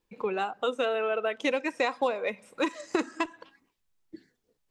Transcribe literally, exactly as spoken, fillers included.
película. O sea, de verdad, quiero que sea jueves.